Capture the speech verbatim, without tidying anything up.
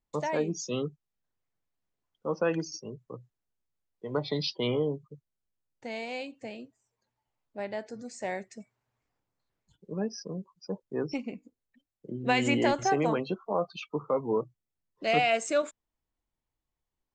Está Consegue aí. sim, consegue sim, pô. Tem bastante tempo. Tem, tem. Vai dar tudo certo. Vai sim, com certeza. Mas E aí então tá você me bom. mande fotos, por favor. É, se eu